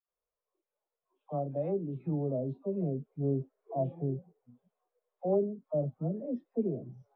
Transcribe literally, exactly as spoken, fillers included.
For the end, he would also make use of his own personal experience.